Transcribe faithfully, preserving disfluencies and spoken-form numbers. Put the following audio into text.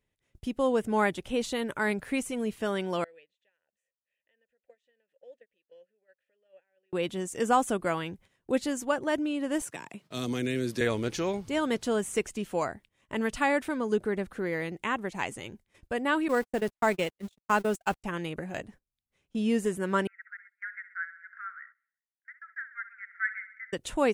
People with more education are increasingly filling lower wage jobs, and the proportion of older people who work for low hourly wages is also growing, which is what led me to this guy. Uh, my name is Dale Mitchell. Dale Mitchell is sixty-four and retired from a lucrative career in advertising, but now he works at a Target in Chicago's Uptown neighborhood. He uses the money to put his youngest son through college. Mitchell says working at Target is a choice